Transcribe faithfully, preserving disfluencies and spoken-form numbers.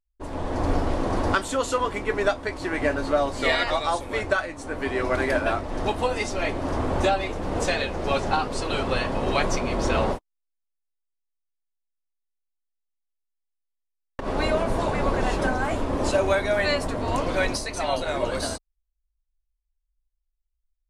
I'm sure someone can give me that picture again as well, so yeah, I'll, I'll feed that into the video when I get that. Well, put it this way, Danny Tennant was absolutely wetting himself. We all thought we were going to die. So we're going, First of all, we're going sixty miles an hour.